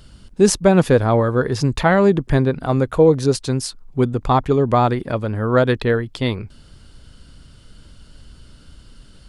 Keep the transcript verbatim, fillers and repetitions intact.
This benefit, however, is entirely dependent on the coexistence with the popular body of an hereditary king.